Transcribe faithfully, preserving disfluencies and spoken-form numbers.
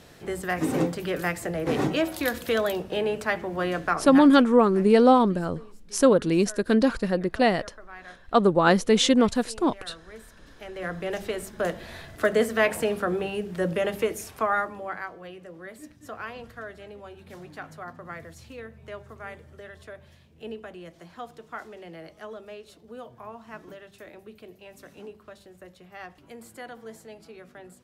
This vaccine to get vaccinated if you're feeling any type of way about. Someone had rung the alarm bell, so at least the conductor had declared. Otherwise, they should not have stopped. And there are benefits, but for this vaccine, for me, the benefits far more outweigh the risk. So I encourage anyone, you can reach out to our providers here. They'll provide literature. Anybody at the health department and at L M H, we'll all have literature and we can answer any questions that you have instead of listening to your friends.